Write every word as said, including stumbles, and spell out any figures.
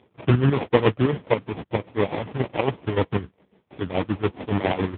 Zumindest bei der Durchfahrt des Patriarchen auswerten, sogar bis jetzt zum Malen.